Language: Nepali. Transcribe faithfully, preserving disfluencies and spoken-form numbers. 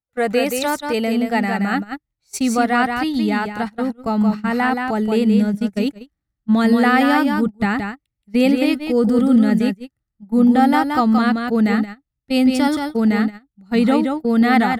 प्रदेश र तेलङ्गानामा शिवरात्रि यात्राहरू कम्भालापल्ले नजिकै मल्लाय गुट्टा, रेलवे कोदुरु नजिक गुण्डलकम्मा कोना, पेन्चलकोना, भैरवकोना र